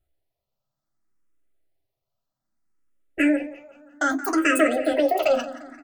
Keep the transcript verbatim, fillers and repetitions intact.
呃，这个方法是我们一个关于中的关于